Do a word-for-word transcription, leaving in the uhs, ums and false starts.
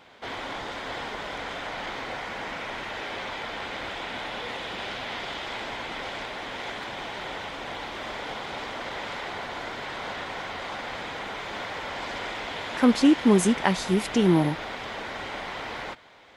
Complete Musikarchiv Demo.